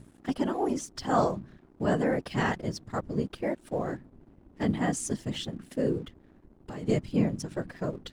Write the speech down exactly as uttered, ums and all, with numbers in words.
I can always tell whether a cat is properly cared for and has sufficient food by the appearance of her coat.